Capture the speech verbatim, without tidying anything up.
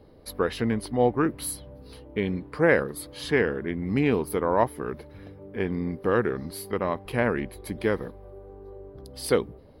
expression in small groups, in prayers shared, in meals that are offered, in burdens that are carried together. So,